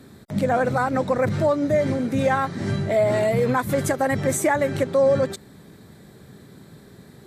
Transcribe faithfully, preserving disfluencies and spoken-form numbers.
Que la verdad no corresponde en un día, en eh, una fecha tan especial en que todos los